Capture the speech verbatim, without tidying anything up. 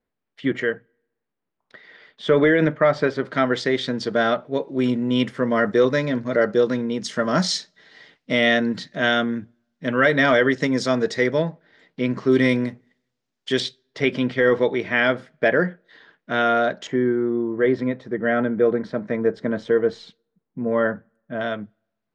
future. So we're in the process of conversations about what we need from our building and what our building needs from us. And, um, and right now, everything is on the table, including just taking care of what we have better, uh, to raising it to the ground and building something that's going to serve us more um,